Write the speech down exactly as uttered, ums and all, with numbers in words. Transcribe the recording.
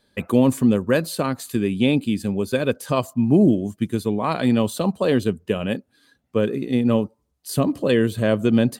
like going from the Red Sox to the Yankees, and was that a tough move? Because a lot, you know, some players have done it, but, you know, some players have the mentality